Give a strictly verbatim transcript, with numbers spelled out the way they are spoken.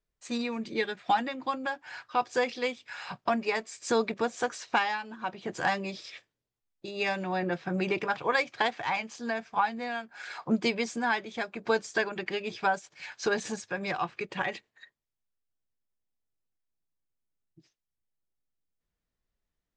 sie und ihre Freundin im Grunde hauptsächlich. Und jetzt so Geburtstagsfeiern habe ich jetzt eigentlich eher nur in der Familie gemacht. Oder ich treffe einzelne Freundinnen und die wissen halt, ich habe Geburtstag und da kriege ich was. So ist es bei mir aufgeteilt.